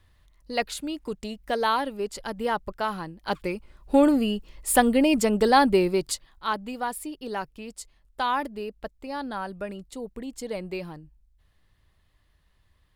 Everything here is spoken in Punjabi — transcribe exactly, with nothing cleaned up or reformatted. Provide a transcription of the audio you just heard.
ਲਕਸ਼ਮੀਕੁੱਟੀ ਕੱਲਾਰ ਵਿੱਚ ਅਧਿਆਪਕਾ ਹਨ ਅਤੇ ਹੁਣ ਵੀ ਸੰਘਣੇ ਜੰਗਲਾਂ ਦੇ ਵਿੱਚ ਆਦਿਵਾਸੀ ਇਲਾਕੇ 'ਚ ਤਾੜ ਦੇ ਪੱਤਿਆਂ ਨਾਲ ਬਣੀ ਝੌਂਪੜੀ 'ਚ ਰਹਿੰਦੇ ਹਨ।